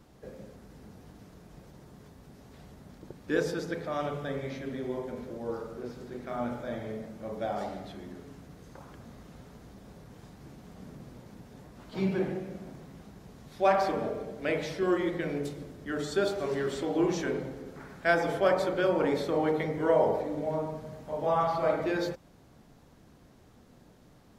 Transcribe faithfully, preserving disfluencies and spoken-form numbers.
This is the kind of thing you should be looking for. This is the kind of thing of value to you. Keep it flexible. Make sure you can, your system, your solution has the flexibility so it can grow. If you want a box like this,